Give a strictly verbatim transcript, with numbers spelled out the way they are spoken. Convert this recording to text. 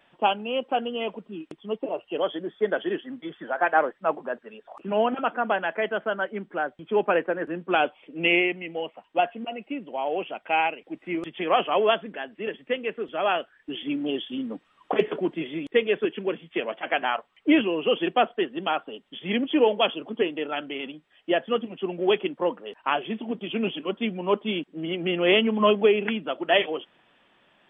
taneta nenyaya yekuti tinocherwa zvedu sienda zviri zvimbishi zvakadaro zvisina kugadziriswa. Tinoona makambani akaita sana Implus ichioperata nezimplus nemimosa vachimanikidzwawo zvakare kuti zvicherwa zvavo vazvigadzire zvitengese zvava zvimwe zvinhu kwete kuti zvitengeswe chingori chicherwa chakadaro. Izvozvo zviri pasi peZimAssets zviri muchirongwa zviri kutoenderera mberi yatinoti muchirungu work in progress. Hazvisi kuti zvinhu zvinoti munoti minwe yenyu munongoiridza kudaiwo.